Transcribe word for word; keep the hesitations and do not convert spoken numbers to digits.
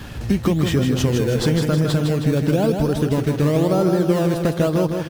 y Comisión de Obreras. En esta mesa multilateral por este conflicto laboral, le ha destacado